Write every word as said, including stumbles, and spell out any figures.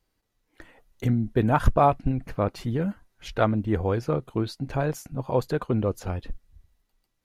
Im benachbarten Quartier stammen die Häuser größtenteils noch aus der Gründerzeit.